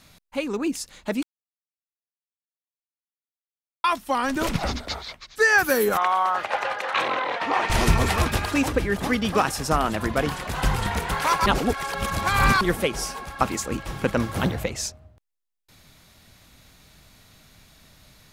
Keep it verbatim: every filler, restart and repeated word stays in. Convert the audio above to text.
Hey, Luis, have you... I'll find them. There they are. Please put your three D glasses on, everybody. Now, look. Your face, obviously. Put them on your face.